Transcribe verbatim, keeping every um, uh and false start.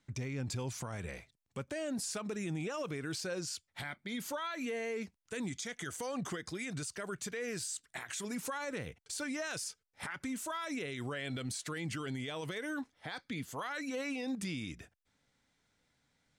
day until Friday. But then somebody in the elevator says, Happy Friday! Then you check your phone quickly and discover today's actually Friday. So yes, Happy Friday, random stranger in the elevator. Happy Friday indeed.